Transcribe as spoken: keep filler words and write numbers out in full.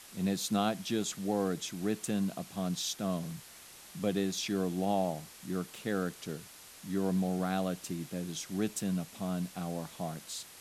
And it's not just words written upon stone, but it's your law, your character, your morality that is written upon our hearts.